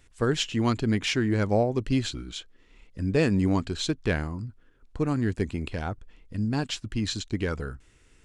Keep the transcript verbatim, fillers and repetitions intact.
First, you want to make sure you have all the pieces, and then you want to sit down, put on your thinking cap, and match the pieces together.